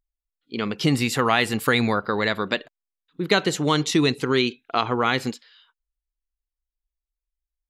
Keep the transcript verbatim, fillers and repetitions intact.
you know, McKinsey's Horizon framework or whatever. But we've got this one, two, and three uh, horizons.